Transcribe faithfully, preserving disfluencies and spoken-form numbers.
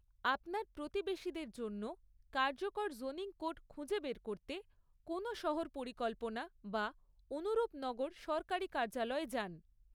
আপনার প্রতিবেশীদের জন্য কার্যকর জোনিং কোড খুঁজে বের করতে কোনও শহর পরিকল্পনা বা অনুরূপ নগর সরকারি কার্যালয়ে যান।